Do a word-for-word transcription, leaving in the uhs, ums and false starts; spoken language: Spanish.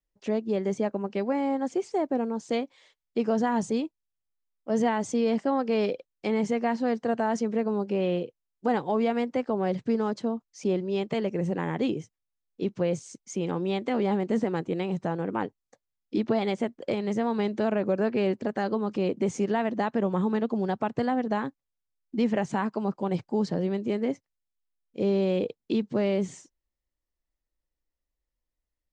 Trek y él decía como que, bueno, sí sé, pero no sé, y cosas así. O sea, sí, es como que en ese caso él trataba siempre como que, bueno, obviamente como él es Pinocho, si él miente le crece la nariz. Y pues si no miente, obviamente se mantiene en estado normal. Y pues en ese, en ese momento recuerdo que él trataba como que decir la verdad, pero más o menos como una parte de la verdad, disfrazada como con excusas, ¿sí me entiendes? Eh, y pues